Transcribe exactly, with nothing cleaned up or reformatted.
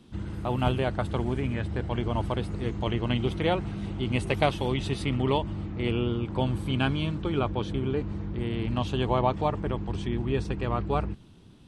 a una aldea Castorbudín, este polígono, forest, eh, polígono industrial, y en este caso hoy se simuló el confinamiento y la posible, eh, no se llegó a evacuar, pero por si hubiese que evacuar,